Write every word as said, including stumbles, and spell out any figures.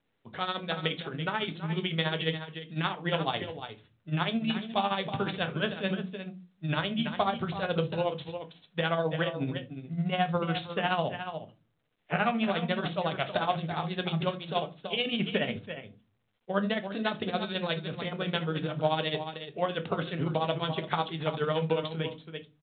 Wacom that makes for nice movie magic, not real life. ninety-five percent, listen, ninety-five percent of the books that are written never sell. And I don't mean like never sell like a thousand copies. I mean don't sell anything. Or next to nothing other than like the family members that bought it, or the person who bought a bunch of copies of their own books so they, so they